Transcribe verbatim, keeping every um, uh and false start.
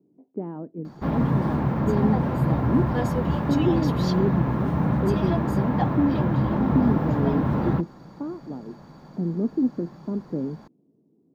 out 과속에 주의하십시오. 제한속도 백킬로미터. Spotlight and looking for something